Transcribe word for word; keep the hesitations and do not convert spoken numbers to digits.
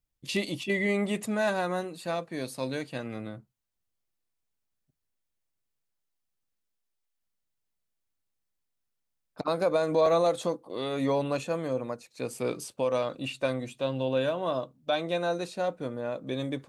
İki, iki gün gitme hemen şey yapıyor, salıyor kendini. Kanka ben bu aralar çok e, yoğunlaşamıyorum açıkçası spora işten güçten dolayı ama ben genelde şey yapıyorum ya. Benim bir